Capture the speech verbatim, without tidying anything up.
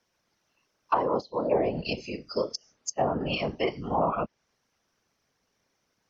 I was wondering if you could tell me a bit more